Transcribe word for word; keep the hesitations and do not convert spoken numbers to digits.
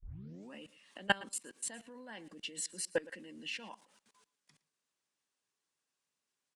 Norway announced that several languages were spoken in the shop.